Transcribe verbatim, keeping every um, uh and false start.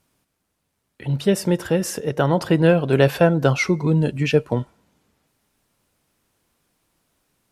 Une pièce maîtresse est un entraîneur de la femme d'un shogun du Japon.